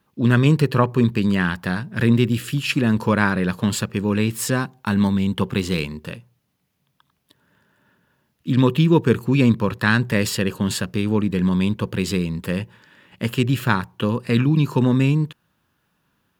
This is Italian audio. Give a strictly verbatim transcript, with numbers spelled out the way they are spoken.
Una mente troppo impegnata rende difficile ancorare la consapevolezza al momento presente. Il motivo per cui è importante essere consapevoli del momento presente è che di fatto è l'unico momento